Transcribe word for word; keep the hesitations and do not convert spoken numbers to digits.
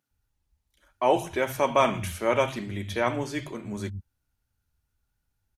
Auch der Verband fördert die Militärmusik und Musik